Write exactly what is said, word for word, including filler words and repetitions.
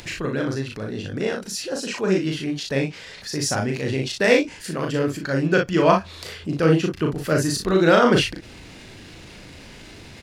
os problemas aí de planejamento, essas correrias que a gente tem, que vocês sabem que a gente tem, final de ano fica ainda pior, então a gente optou por fazer esse programa.